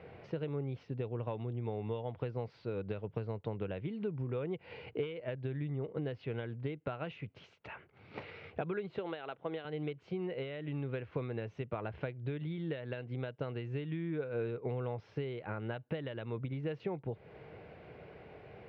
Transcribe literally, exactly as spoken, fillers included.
La cérémonie se déroulera au Monument aux Morts en présence des représentants de la ville de Boulogne et de l'Union nationale des parachutistes. À Boulogne-sur-Mer, la première année de médecine est, elle, une nouvelle fois menacée par la fac de Lille. Lundi matin, des élus euh, ont lancé un appel à la mobilisation pour